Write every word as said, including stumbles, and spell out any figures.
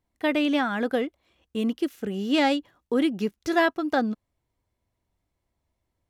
കടയിലെ ആളുകൾ എനിക്ക് ഫ്രീയായി ഒരു ഗിഫ്റ്റ് റാപ്പും തന്നു!